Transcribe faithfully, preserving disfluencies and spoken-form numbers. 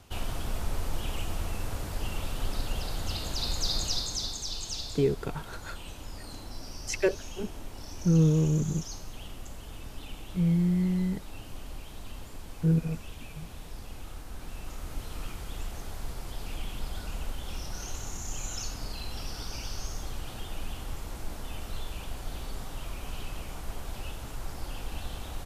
っていうか仕方うん。ねえ。うん。